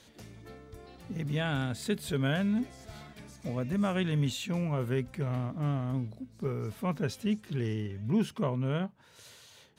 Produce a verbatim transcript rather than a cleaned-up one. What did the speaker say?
Eh bien, cette semaine, on va démarrer l'émission avec un, un, un groupe fantastique, les Blues Corner.